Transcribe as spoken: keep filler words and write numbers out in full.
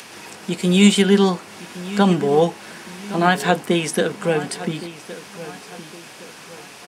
you can use your little gumball, and I've had these that have grown to be